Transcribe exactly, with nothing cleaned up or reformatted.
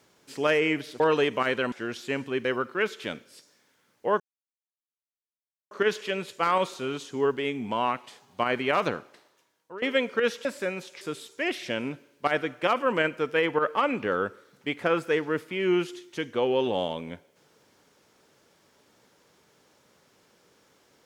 slaves poorly by their masters simply they were Christians, or Christian spouses who were being mocked by the other, or even Christians' suspicion by the government that they were under because they refused to go along.